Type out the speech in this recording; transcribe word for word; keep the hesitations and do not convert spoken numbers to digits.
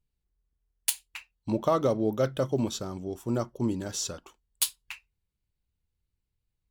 mukaaga bw'ogattako musanvu ofuna kkumi na ssatu.